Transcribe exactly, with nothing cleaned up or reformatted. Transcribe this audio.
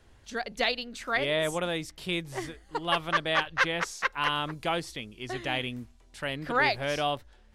Dr- dating trends? Yeah, what are these kids loving about, Jess? Um, ghosting is a dating trend Correct. that we've heard of.